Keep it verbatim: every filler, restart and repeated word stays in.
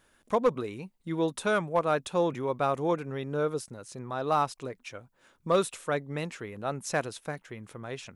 Probably you will term what I told you about ordinary nervousness in my last lecture most fragmentary and unsatisfactory information.